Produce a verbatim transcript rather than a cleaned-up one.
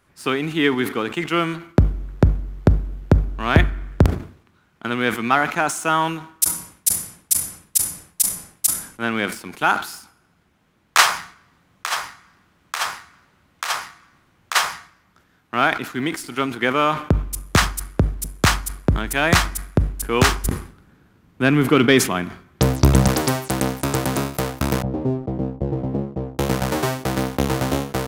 So in here, we've got a kick drum, right? And then we have a maracas sound. And then we have some claps. Right? If we mix the drum together, okay, cool. Then we've got a bass line.